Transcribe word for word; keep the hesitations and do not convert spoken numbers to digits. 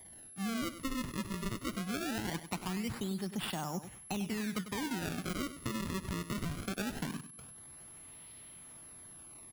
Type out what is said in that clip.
Realize behind the scenes of the show and during the